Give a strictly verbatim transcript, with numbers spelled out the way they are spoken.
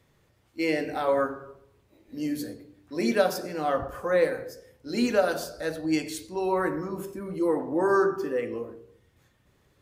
in our music. Lead us in our prayers. Lead us as we explore and move through your word today, Lord.